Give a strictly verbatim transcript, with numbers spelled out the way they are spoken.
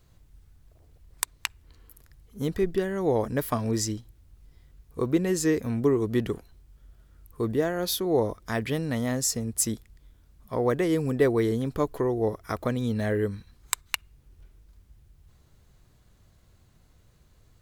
Nyimpa biara wɔ ne fahodzi. Obi ne dze mbor obi do. Obiara nso wɔ adwen na nyansa ntsi, ɔwɔ dɛ yehu dɛ wɔyɛ nyimpa kor wɔ akwan nyinara mu.